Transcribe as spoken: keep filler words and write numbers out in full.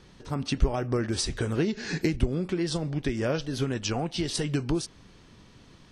Un petit peu ras-le-bol de ces conneries, et donc les embouteillages des honnêtes gens qui essayent de bosser.